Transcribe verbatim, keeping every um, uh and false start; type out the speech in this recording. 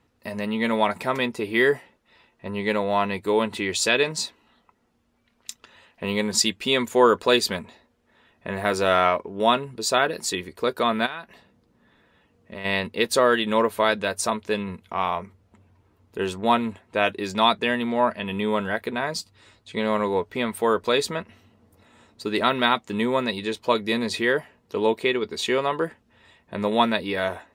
And then you're going to want to come into here, and you're going to want to go into your settings, and you're going to see P M four replacement, and it has a one beside it. So if you click on that, and it's already notified that something, um, there's one that is not there anymore and a new one recognized. So you're going to want to go P M four replacement. So the unmapped, the new one that you just plugged in is here. They're located with the serial number, and the one that you uh,